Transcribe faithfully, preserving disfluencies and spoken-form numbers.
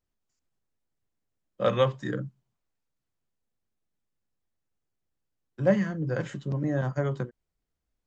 قربت يعني. لا يا عم، ده ألف وتمنمية حاجة و80.